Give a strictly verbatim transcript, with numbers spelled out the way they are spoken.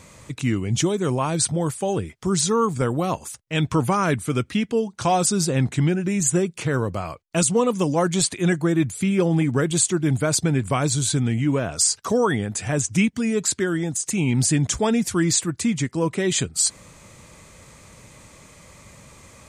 you enjoy their lives more fully, preserve their wealth, and provide for the people, causes, and communities they care about. As one of the largest integrated fee-only registered investment advisors in the U S, Corient has deeply experienced teams in twenty-three strategic locations.